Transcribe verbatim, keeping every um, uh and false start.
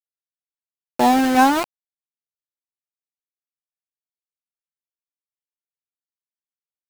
Sonra